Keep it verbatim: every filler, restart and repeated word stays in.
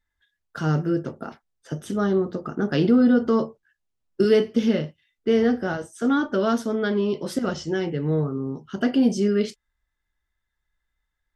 カブとか、さつまいもとか、なんかいろいろと植えて、で、なんかその後はそんなにお世話しないでも、あの、畑に地植えして